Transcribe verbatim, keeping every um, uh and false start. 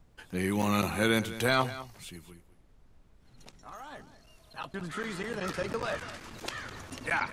Hey, you wanna head into town? See if we... All right. Out to the trees here, then take a left. Yeah.